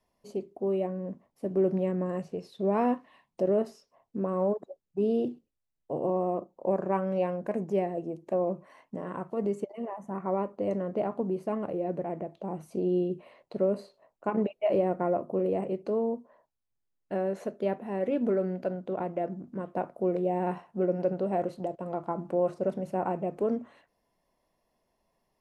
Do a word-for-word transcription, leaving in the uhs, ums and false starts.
Siku yang sebelumnya mahasiswa, terus mau jadi o orang yang kerja gitu. Nah, aku di sini ngerasa khawatir nanti aku bisa nggak ya beradaptasi. Terus kan beda ya kalau kuliah itu, eee, setiap hari belum tentu ada mata kuliah, belum tentu harus datang ke kampus, terus misal ada pun